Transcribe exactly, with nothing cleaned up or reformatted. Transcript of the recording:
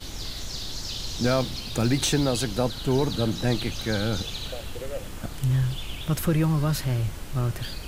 Ja, dat liedje, als ik dat hoor, dan denk ik... Uh... Ja. Wat voor jongen was hij, Wouter?